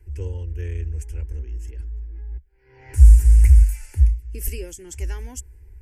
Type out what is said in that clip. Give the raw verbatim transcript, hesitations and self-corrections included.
de nuestra provincia. Y fríos nos quedamos